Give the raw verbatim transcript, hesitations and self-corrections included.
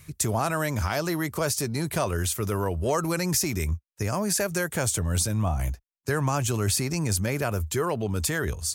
to honoring highly requested new colors for their award-winning seating, they always have their customers in mind. Their modular seating is made out of durable materials